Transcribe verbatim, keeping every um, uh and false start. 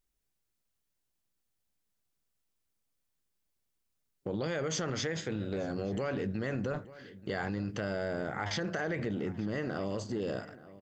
والله يا باشا انا شايف الموضوع الادمان ده، يعني انت عشان تعالج الادمان او قصدي